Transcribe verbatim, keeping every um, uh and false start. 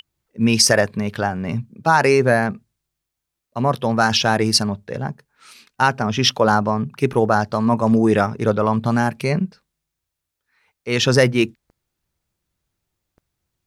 mi szeretnék lenni. Pár éve a Martonvásári, hiszen ott élek, általános iskolában kipróbáltam magam újra irodalomtanárként, és az egyik